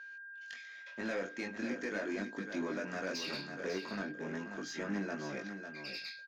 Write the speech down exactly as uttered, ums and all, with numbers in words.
En la vertiente literaria cultivó la narración, breve con alguna incursión en la novela.